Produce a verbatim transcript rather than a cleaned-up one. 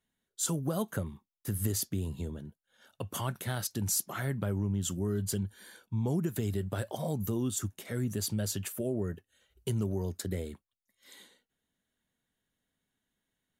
So welcome to This Being Human, a podcast inspired by Rumi's words and motivated by all those who carry this message forward in the world today.